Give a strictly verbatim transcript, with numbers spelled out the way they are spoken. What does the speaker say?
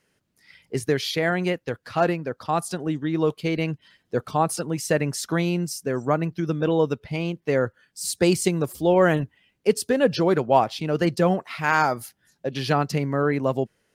is they're sharing it, they're cutting, they're constantly relocating, they're constantly setting screens, they're running through the middle of the paint, they're spacing the floor, and it's been a joy to watch. You know, they don't have a DeJounte Murray level